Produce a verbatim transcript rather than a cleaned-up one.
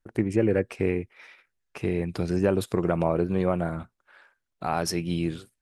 artificial era que, que entonces ya los programadores no iban a, a seguir